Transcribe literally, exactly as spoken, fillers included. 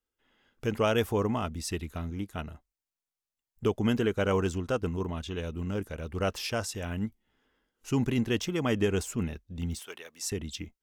pentru a reforma Biserica Anglicană. Documentele care au rezultat în urma acelei adunări, care a durat șase ani, sunt printre cele mai de răsunet din istoria bisericii.